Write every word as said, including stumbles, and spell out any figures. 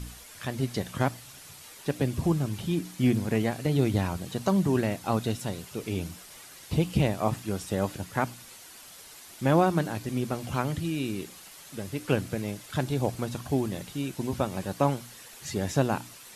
ขั้นที่เจ็ดครับจะเป็นผู้นำที่ยืนระยะได้ยาวๆนะจะต้องดูแลเอาใจใส่ตัวเอง take care of yourself นะครับแม้ว่ามันอาจจะมีบางครั้งที่อย่างที่เกริ่นไปในขั้นที่หกเมื่อสักครู่เนี่ยที่คุณผู้ฟังอาจจะต้องเสียสละ